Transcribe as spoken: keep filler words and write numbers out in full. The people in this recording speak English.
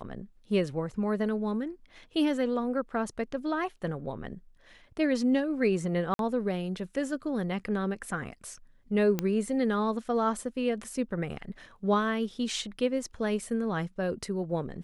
woman. He is worth more than a woman. He has a longer prospect of life than a woman. There is no reason in all the range of physical and economic science, no reason in all the philosophy of the Superman, why he should give his place in the lifeboat to a woman.